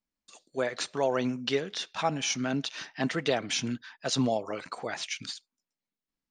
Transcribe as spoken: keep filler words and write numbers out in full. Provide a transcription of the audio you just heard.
we're exploring guilt, punishment, and redemption as moral questions.